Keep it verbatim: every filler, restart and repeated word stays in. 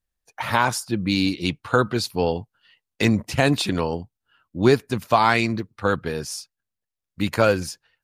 has to be a purposeful, intentional, with defined purpose, because